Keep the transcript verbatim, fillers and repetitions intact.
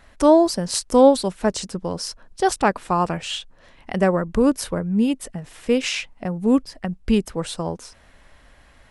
stalls and stalls of vegetables, just like father's, and there were booths where meat and fish and wood and peat were sold.